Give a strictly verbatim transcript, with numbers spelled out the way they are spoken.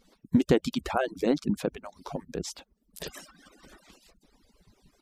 mit der digitalen Welt in Verbindung gekommen bist?